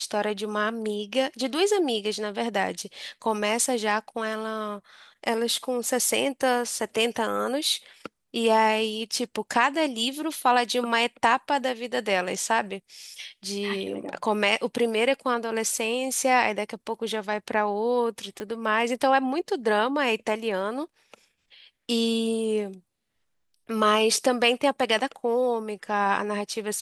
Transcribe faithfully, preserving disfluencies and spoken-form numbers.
História de uma amiga, de duas amigas, na verdade. Começa já com ela, elas com sessenta, setenta anos. E aí, tipo, cada livro fala de uma etapa da vida delas, sabe? Ai, que De legal. come... O primeiro é com a adolescência, aí daqui a pouco já vai para outro e tudo mais. Então é muito drama, é italiano. E mas também tem a pegada cômica, a narrativa